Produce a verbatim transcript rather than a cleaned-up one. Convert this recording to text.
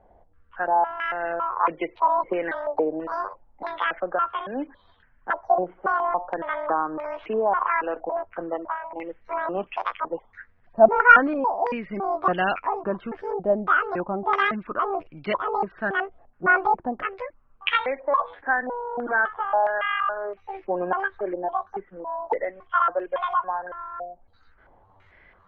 hojjettee gaafa gaafnu akkuma kan fi alargoo kan dandeenyu Taphani isin bala galchuuf danda'u yookaan kan fudhatu jedhan waan kan Eso kan una una solina isin jedhan balbalmaan